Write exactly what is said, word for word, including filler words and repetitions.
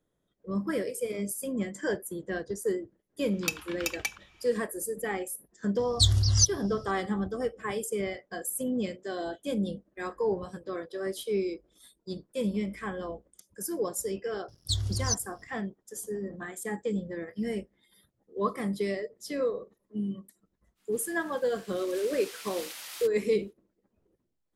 我们会有一些新年特辑的，就是电影之类的，就是它只是在很多就很多导演他们都会拍一些呃新年的电影，然后我们很多人就会去影电影院看咯。可是我是一个比较少看就是马来西亚电影的人，因为我感觉就嗯不是那么的合我的胃口，对。